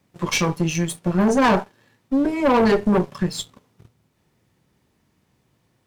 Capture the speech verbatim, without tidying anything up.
pour chanter juste par hasard, mais honnêtement presque.